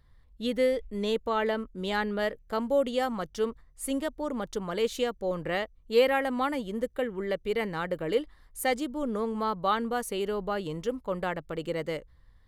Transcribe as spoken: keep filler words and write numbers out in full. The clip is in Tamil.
இது நேபாளம், மியான்மர், கம்போடியா மற்றும் சிங்கப்பூர் மற்றும் மலேசியா போன்ற ஏராளமான இந்துக்கள் உள்ள பிற நாடுகளில் சஜிபு நோங்மா பான்பா செய்ரோபா என்றும் கொண்டாடப்படுகிறது.